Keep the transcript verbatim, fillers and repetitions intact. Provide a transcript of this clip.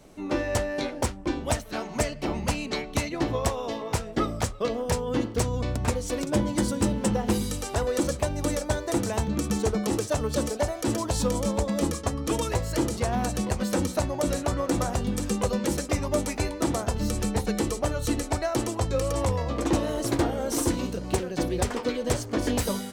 Muéstrame el camino que yo voy. Hoy tú eres el imán y yo soy el metal. Me voy acercando y voy armando el plan. Solo con pensarlo ya acelerar el pulso. Como dicen ya, ya me está gustando más de lo normal. Todos mis sentidos van pidiendo más. Esto hay que tomarlo sin ningún apuro. Despacito, quiero respirar tu cuello despacito.